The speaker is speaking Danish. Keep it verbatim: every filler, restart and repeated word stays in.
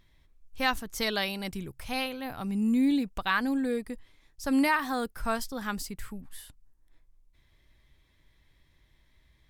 Her fortæller en af de lokale om en nylig brandulykke, som nær havde kostet ham sit hus.